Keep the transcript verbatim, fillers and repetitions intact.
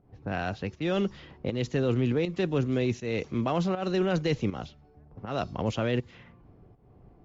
esta sección. En este dos mil veinte, pues me dice, vamos a hablar de unas décimas. Pues nada, vamos a ver